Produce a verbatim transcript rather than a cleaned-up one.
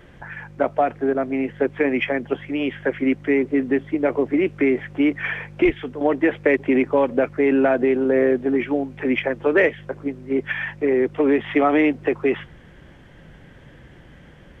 da parte dell'amministrazione di centro-sinistra Filippe, del sindaco Filippeschi, che sotto molti aspetti ricorda quella delle, delle giunte di centrodestra, quindi eh, progressivamente questo